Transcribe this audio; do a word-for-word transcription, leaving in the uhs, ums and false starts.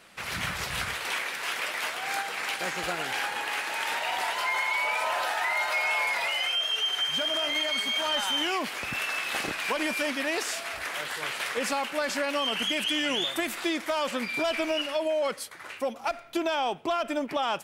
Thanks for coming. Gentlemen, we have a surprise for you. What do you think it is? It's our pleasure and honor to give to you fifty thousand Platinum Awards from Up to Now, Platinum Plaat.